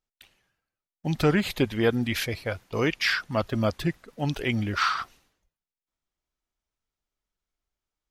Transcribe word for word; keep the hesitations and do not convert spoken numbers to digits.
Unterrichtet werden die Fächer Deutsch, Mathematik und Englisch.